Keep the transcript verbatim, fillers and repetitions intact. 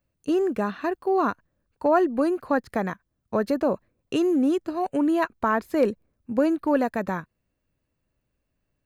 ᱤᱧ ᱜᱟᱦᱟᱨ ᱠᱚᱣᱟᱜ ᱠᱚᱞ ᱵᱟᱹᱧ ᱠᱷᱚᱡ ᱠᱟᱱᱟ ᱚᱡᱮᱫᱚ ᱤᱧ ᱱᱤᱛ ᱦᱚᱸ ᱩᱱᱤᱭᱟᱜ ᱯᱟᱨᱥᱮᱞ ᱵᱟᱹᱧ ᱠᱳᱞ ᱟᱠᱟᱫᱟ ᱾